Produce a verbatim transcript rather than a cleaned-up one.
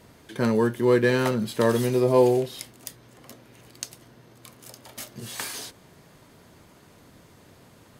Kind of work your way down and start them into the holes. Just